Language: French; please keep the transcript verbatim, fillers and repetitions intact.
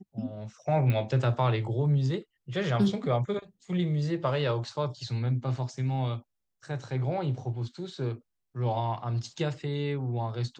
Mmh. en France, bon, peut-être à part les gros musées. Tu vois, j'ai l'impression que Mmh. un peu tous les musées, pareil à Oxford, qui sont même pas forcément euh, très très grands, ils proposent tous euh, genre un, un petit café ou un resto